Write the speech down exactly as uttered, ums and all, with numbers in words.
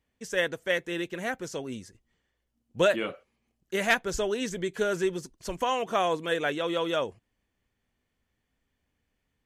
He said the fact that it can happen so easy. But yeah. it happened so easy because it was some phone calls made like, yo, yo, yo.